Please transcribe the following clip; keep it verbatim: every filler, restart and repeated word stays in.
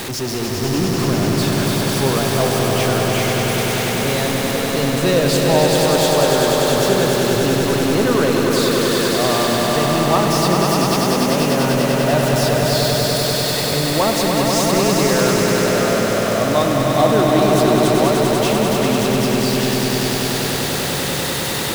This is a blueprint for a healthy church. And in this, Paul's first letter to Timothy, he reiterates um, that he wants Timothy to remain on in Ephesus. And he wants him to stay there, uh, among other reasons. One of the chief reasons is